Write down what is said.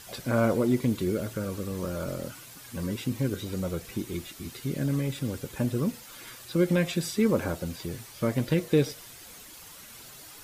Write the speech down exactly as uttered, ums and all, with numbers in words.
uh, what you can do, I've got a little uh, animation here. This is another P H E T animation with a pendulum. So we can actually see what happens here. So I can take this